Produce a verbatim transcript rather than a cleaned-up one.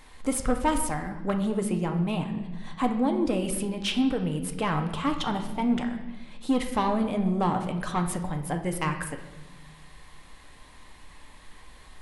This professor, when he was a young man, had one day seen a chambermaid's gown catch on a fender. He had fallen in love in consequence of this accident.